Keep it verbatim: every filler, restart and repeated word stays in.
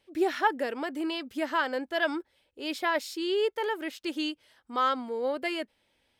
एतेभ्यः घर्मदिनेभ्यः अनन्तरम् एषा शीतलवृष्टिः मां मोदयति।